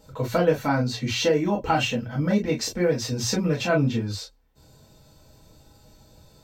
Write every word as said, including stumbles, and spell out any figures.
I've got fellow fans who share your passion and may be experiencing similar challenges.